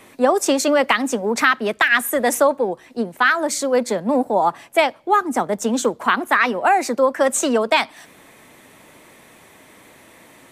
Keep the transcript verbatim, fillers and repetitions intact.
尤其是因为港警无差别大肆的搜捕，引发了示威者怒火，在旺角的警署狂砸有二十多颗汽油弹。